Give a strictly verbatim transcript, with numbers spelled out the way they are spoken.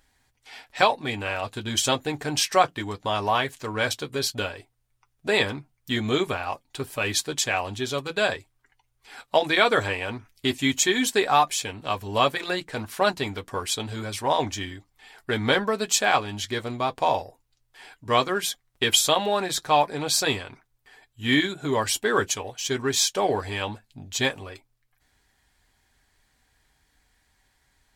Help me now to do something constructive with my life the rest of this day. Then you move out to face the challenges of the day. On the other hand, if you choose the option of lovingly confronting the person who has wronged you, remember the challenge given by Paul. Brothers, if someone is caught in a sin, you who are spiritual should restore him gently.